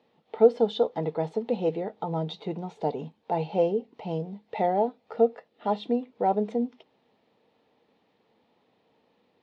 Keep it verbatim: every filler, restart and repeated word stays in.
Prosocial and Aggressive Behavior, a Longitudinal Study by Hay, Payne, Para, Cook, Hashmi, Robinson,